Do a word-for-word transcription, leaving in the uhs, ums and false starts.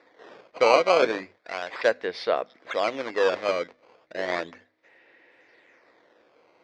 So I've already uh, set this up. So I'm going to go ahead and